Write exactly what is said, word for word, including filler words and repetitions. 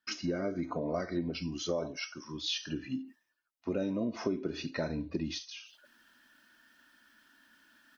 angustiado e com lágrimas nos olhos que vos escrevi, porém não foi para ficarem tristes.